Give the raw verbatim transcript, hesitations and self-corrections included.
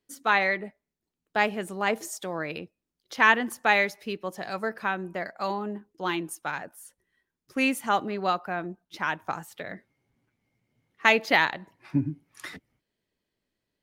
inspired by his life story, Chad inspires people to overcome their own blind spots. Please help me welcome Chad Foster. Hi, Chad.